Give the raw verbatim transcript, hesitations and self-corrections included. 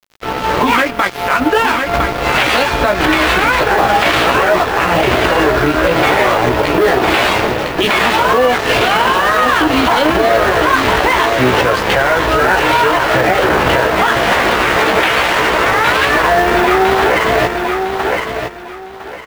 Who made my thunder? Who made my thunder? It has you just can't let it take.